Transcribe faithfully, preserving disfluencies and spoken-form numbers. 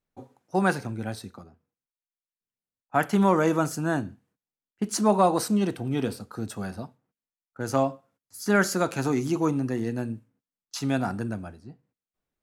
홈에서 경기를 할 수 있거든. 발티모어 레이번스는 피츠버그하고 승률이 동률이었어, 그 조에서. 그래서 스틸러스가 계속 이기고 있는데 얘는 지면 안 된단 말이지.